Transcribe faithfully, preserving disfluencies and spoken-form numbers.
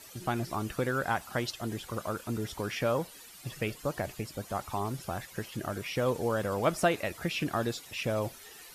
You can find us on Twitter at Christ underscore art underscore show, at Facebook at facebook.com slash Christian Artist Show, or at our website at christian artist show